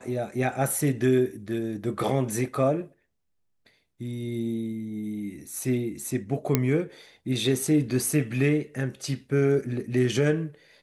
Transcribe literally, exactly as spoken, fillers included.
il y a, il y a assez de, de, de grandes écoles et c'est, c'est beaucoup mieux. Et j'essaie de cibler un petit peu l- les jeunes